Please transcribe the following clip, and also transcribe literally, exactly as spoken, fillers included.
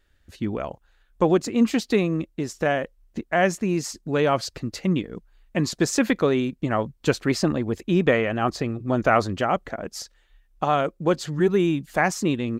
if you will. But what's interesting is that the, as these layoffs continue, and specifically, you know, just recently with eBay announcing one thousand job cuts, uh, what's really fascinating